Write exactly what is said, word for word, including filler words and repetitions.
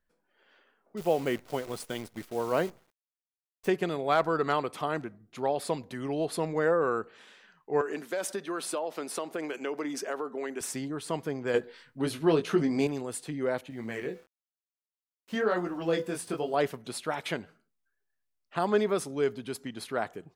We've all made pointless things before, right? Taken an elaborate amount of time to draw some doodle somewhere, or, or invested yourself in something that nobody's ever going to see, or something that was really truly meaningless to you after you made it. Here I would relate this to the life of distraction. How many of us live to just be distracted?